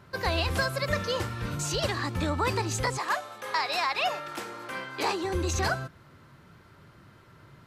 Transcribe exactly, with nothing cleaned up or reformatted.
なんか演奏するときシール貼って覚えたりしたじゃん。あれあれライオンでしょ。